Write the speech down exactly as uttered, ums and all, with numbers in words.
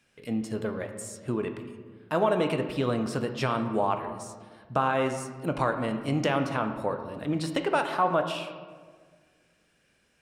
into the Ritz, who would it be? I want to make it appealing so that John Waters buys an apartment in downtown Portland. I mean, just think about how much